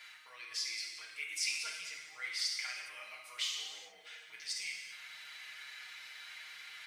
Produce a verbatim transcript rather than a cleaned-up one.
early this season, but it, it seems like he's embraced kind of a, a versatile role with his team.